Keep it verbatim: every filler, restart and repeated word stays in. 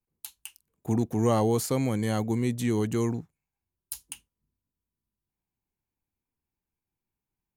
Kùrukùru àwọsánmọ̀ ní aago méjì ọjọ́rú.